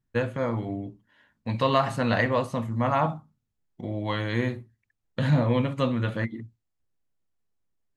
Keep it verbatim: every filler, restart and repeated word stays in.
دافع و... ونطلع احسن لعيبه اصلا في الملعب وايه ونفضل مدافعين.